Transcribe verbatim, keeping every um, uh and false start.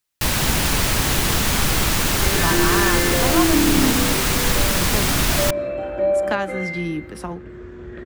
Barato, as casas de pessoal